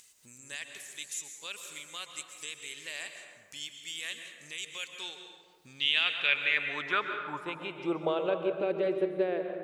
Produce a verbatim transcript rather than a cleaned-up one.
Netflix ऊपर फिल्मां दिखदे बेल्लै वीपीएन नहीं बरतो। निया करने मूजब तुसें गी जुर्माना कीता जाई सकदा है।